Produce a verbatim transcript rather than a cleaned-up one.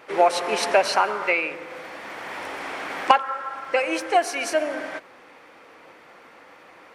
It was Easter Sunday. But the Easter season